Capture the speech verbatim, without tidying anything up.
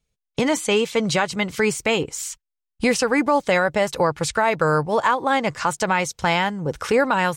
in a safe and judgment-free space. Your Cerebral therapist or prescriber will outline a customized plan with clear milestones